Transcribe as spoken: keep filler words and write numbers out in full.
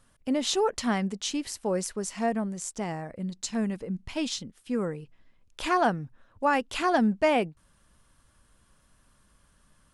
In a short time the chief's voice was heard on the stair in a tone of impatient fury. "Callum! Why, Callum Beg!"